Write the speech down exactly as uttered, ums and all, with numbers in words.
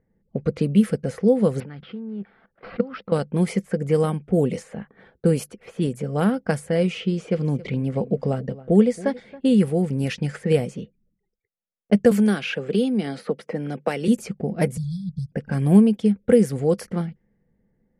употребив это слово в значении «все, что относится к делам полиса», то есть все дела, касающиеся внутреннего уклада полиса и его внешних связей. Это в наше время, собственно, политику отделяют от экономики, производства,